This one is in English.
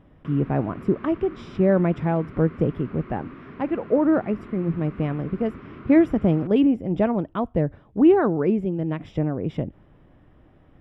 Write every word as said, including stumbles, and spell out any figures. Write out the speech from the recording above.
if I want to. I could share my child's birthday cake with them. I could order ice cream with my family, because here's the thing, ladies and gentlemen out there, we are raising the next generation.